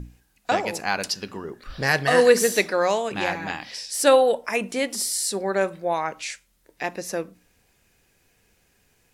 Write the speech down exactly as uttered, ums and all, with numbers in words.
that oh. gets added to the group. Mad Max. Oh, is it the girl? Mad yeah. Max. So I did sort of watch episode